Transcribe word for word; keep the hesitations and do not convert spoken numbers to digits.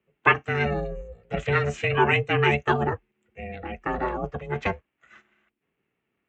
parte del, del final del siglo veinte en una dictadura, eh, la dictadura de Augusto Pinochet.